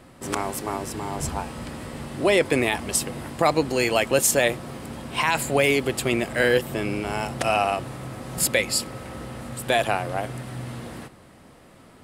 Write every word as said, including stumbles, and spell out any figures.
Miles, miles, miles high. Way up in the atmosphere. Probably, like, let's say, halfway between the Earth and uh, uh, space. It's that high, right?